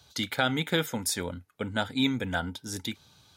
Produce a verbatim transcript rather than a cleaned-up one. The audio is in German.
Die Carmichael-Funktion und nach ihm benannt sind die